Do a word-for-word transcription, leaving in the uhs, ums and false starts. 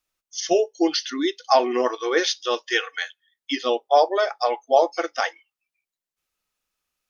Fou construït al nord-oest del terme i del poble al qual pertany.